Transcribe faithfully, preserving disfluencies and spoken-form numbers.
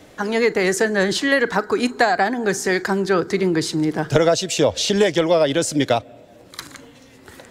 방역에 대해서는 신뢰를 받고 있다라는 것을 강조드린 것입니다. 들어가십시오. 신뢰 결과가 이렇습니까?